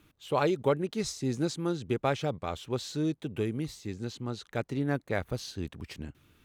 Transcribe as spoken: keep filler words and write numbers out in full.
سۄ آیہِ گۄڈٕنِکِس سیزنس منٛز بپاشا باسوَس سۭتۍ تہٕ دوٚیمِس سیزنس منٛز کترینہ کیفَس سۭتۍ وُچھنہٕ۔